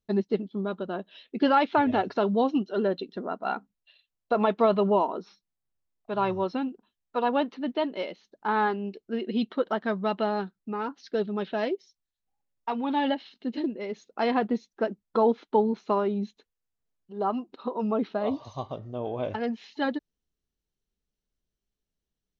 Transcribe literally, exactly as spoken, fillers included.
and it's different from rubber though, because I found yeah. out because I wasn't allergic to rubber, but my brother was, but I wasn't. But I went to the dentist and he put like a rubber mask over my face. And when I left the dentist, I had this like golf ball sized lump on my face. Oh, no way. And then suddenly